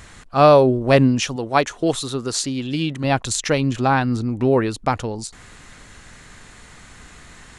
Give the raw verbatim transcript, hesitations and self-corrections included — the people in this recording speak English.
Oh, when shall the white horses of the sea lead me out to strange lands and glorious battles?